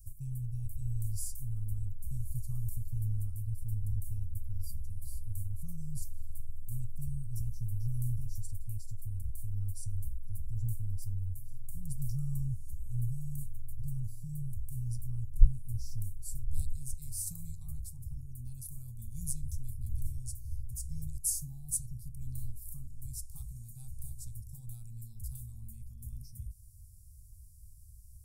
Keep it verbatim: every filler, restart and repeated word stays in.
there that is, you know, my big photography camera. I definitely want that because it takes incredible photos. Right there is actually the drone. That's just a case to carry that camera, so that, there's nothing else in there. There's the drone, and then down here is my point and shoot. So that is a Sony R X one hundred, and that is what I will be using to make my videos. It's good, it's small, so I can keep it in a little front waist pocket of my backpack, so I can pull it out any little time I want to make a little entry.